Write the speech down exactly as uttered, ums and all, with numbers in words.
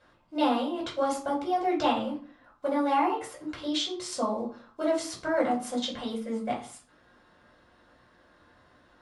Nay, it was but the other day when Alaric's impatient soul would have spurred at such a pace as this.